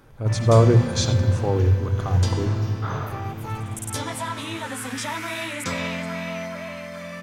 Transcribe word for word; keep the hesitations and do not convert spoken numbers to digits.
That's about it. I sent it for you laconically.